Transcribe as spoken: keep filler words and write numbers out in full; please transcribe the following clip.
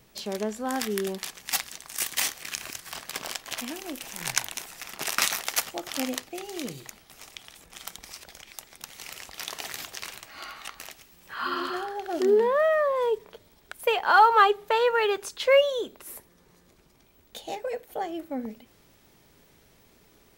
Sure does love you. Erica, what could it be? Look! Say, oh, my favorite, it's treats. Carrot flavored.